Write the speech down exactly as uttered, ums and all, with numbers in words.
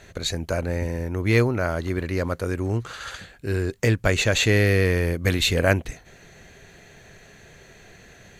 presentant en Uvieu, na llibreria Mataderú, el, el paisatge beligerante.